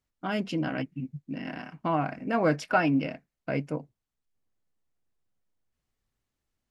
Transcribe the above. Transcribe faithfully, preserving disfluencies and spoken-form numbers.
愛知ならいいですね。はい。名古屋近いんで、意外と。